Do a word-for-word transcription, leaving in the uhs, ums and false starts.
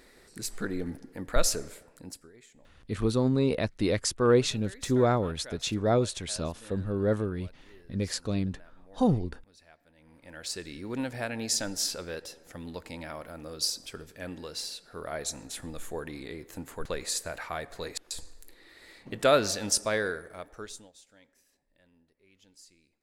This is pretty im- impressive, inspirational. It was only at the expiration of two hours that she roused herself from her reverie and exclaimed, "Hold!" Was happening in our city. You wouldn't have had any sense of it from looking out on those sort of endless horizons from the forty-eighth and fourth place, that high place. It does inspire uh, personal strength and agency